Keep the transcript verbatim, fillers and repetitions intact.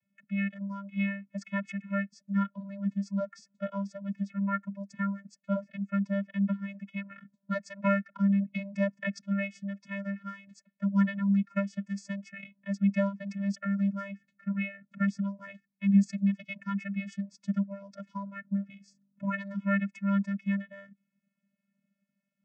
The man in long hair has captured hearts not only with his looks, but also with his remarkable talents, both in front of and behind the camera. Let's embark on an in-depth exploration of Tyler Hynes, the one and only crush of this century, as we delve into his early life, career, personal life, and his significant contributions to the world of Hallmark movies. Born in the heart of Toronto, Canada,